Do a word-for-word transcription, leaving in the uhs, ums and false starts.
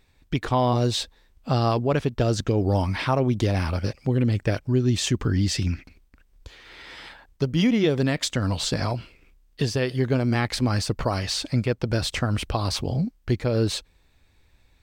because uh, what if it does go wrong? How do we get out of it? We're going to make that really super easy. The beauty of an external sale is that you're going to maximize the price and get the best terms possible, because